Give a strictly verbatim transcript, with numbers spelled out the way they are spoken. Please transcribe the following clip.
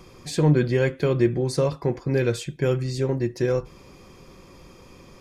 La fonction de directeur des beaux-arts comprenait la supervision des théâtres.